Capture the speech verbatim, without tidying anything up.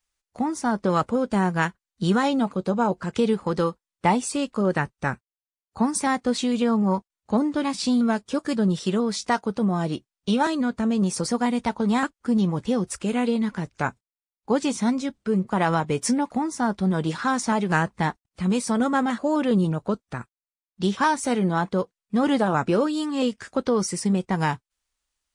コンサートはポーターが祝いの言葉をかけるほど大成功だった。コンサート終了後、コンドラシンは極度に疲労したこともあり、祝いのために注がれたコニャックにも手をつけられなかった。ごじさんじゅっぷんからは別のコンサートのリハーサルがあったためそのままホールに残った。リハーサルの後、ノルダは病院へ行くことを勧めたが、